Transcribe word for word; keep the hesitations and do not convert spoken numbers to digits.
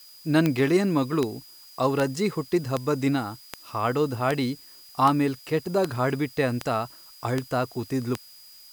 ನನ್ ಗೆಳೆಯನ್ ಮಗ್ಳು ಅವ್ರಜ್ಜಿ ಹುಟ್ಟಿದ್ ಹಬ್ಬದ್ ದಿನ ಹಾಡೋದ್ ಹಾಡಿ ಆಮೇಲ್ ಕೆಟ್ದಾಗ್ ಹಾಡ್ಬಿಟ್ಟೆ ಅಂತ ಅಳ್ತಾ ಕೂತಿದ್ಳು.